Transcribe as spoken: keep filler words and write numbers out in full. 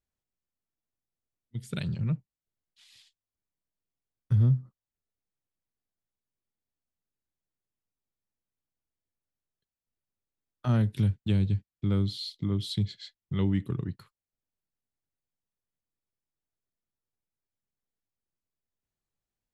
Muy extraño, ¿no? Ajá. Ah, claro, ya, ya. Los, los, sí, sí, sí. Lo ubico, lo ubico.